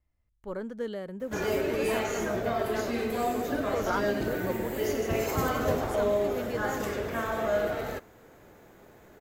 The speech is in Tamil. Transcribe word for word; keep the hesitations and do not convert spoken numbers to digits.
பிறந்ததுல இருந்து